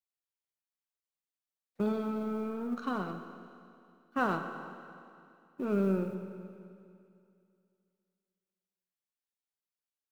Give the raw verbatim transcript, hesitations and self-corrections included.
อืมค่ะค่ะอืม